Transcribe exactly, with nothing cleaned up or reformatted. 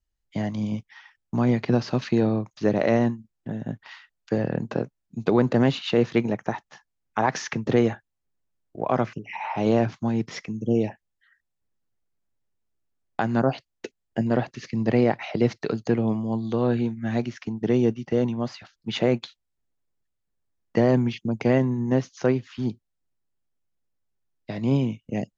يعني مية كده صافية بزرقان. آه، ف- انت انت وانت ماشي شايف رجلك تحت، على عكس اسكندرية وقرف الحياة في مية اسكندرية. انا رحت انا رحت اسكندرية، حلفت قلت لهم والله ما هاجي اسكندرية دي تاني مصيف، مش هاجي. ده مش مكان ناس تصيف فيه. يعني ايه يعني؟